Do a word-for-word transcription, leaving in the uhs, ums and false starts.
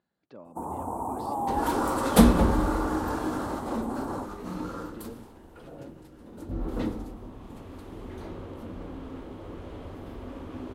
Deroppe, men her må jeg bare sige.